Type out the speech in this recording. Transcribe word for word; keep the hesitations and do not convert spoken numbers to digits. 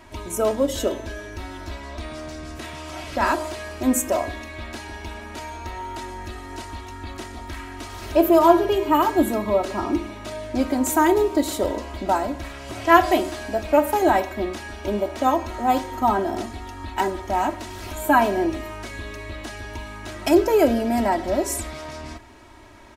Zoho Show. Tap Install. If you already have a Zoho account, you can sign in to Show by tapping the profile icon in the top right corner and tap Sign In. Enter your email address